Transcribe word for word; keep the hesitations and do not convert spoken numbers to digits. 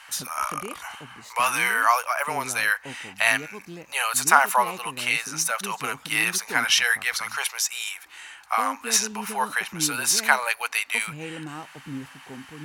mother, all, everyone's there, and, you know, it's a time for all the little kids and stuff to open up gifts and kind of share gifts on Christmas Eve. Um, this is before Christmas, so this is kind of like what they do.